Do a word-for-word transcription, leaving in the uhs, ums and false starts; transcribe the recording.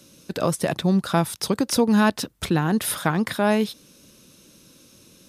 aus der Atomkraft zurückgezogen hat, plant Frankreich